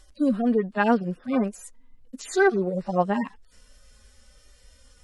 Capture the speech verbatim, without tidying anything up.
two hundred thousand francs. It's surely worth all that.